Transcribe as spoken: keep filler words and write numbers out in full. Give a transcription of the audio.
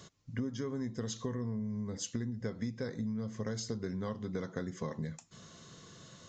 Due giovani trascorrono una splendida vita in una foresta del nord della California.